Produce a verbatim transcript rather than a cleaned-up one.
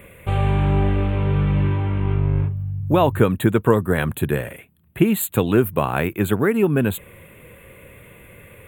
Welcome to the program today. Peace to Live By is a radio ministry.